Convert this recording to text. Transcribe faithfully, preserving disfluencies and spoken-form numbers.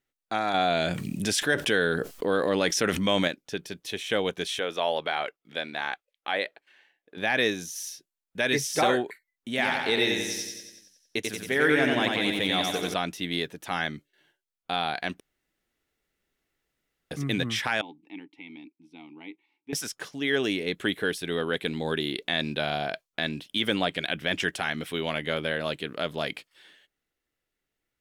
uh, descriptor or or like sort of moment to to to show what this show's all about than that. I that is that is it's so dark. yeah, yeah it is. It's, it's very, very unlike anything else that was on T V at the time, uh, and mm-hmm. in the child entertainment zone, right? This is clearly a precursor to a Rick and Morty, and uh, and even like an Adventure Time, if we want to go there, like of like